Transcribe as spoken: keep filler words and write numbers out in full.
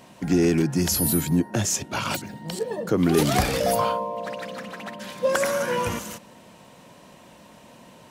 Gay et le dé sont devenus inséparables, comme les lèvres.